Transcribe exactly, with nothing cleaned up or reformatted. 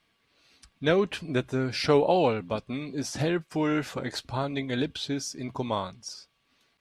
Note that the "Show All" button is helpful for expanding ellipses in commands.